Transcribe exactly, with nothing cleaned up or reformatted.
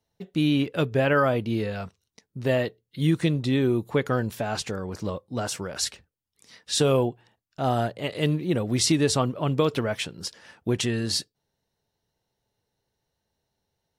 It'd be a better idea that you can do quicker and faster with lo- less risk. So, uh, and, and, you know, we see this on, on both directions, which is